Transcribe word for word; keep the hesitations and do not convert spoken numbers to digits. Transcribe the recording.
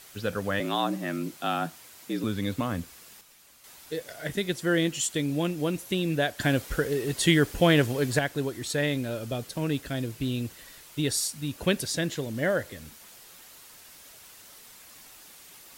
that are weighing on him, uh, he's losing his mind. I think it's very interesting. One one theme that kind of, to your point of exactly what you're saying uh, about Tony kind of being the the quintessential American.